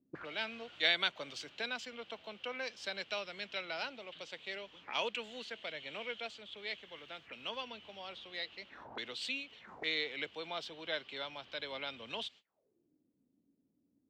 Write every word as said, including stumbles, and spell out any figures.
controlando, y además cuando se estén haciendo estos controles se han estado también trasladando a los pasajeros a otros buses para que no retrasen su viaje, por lo tanto no vamos a incomodar su viaje, pero sí eh, les podemos asegurar que vamos a estar evaluando no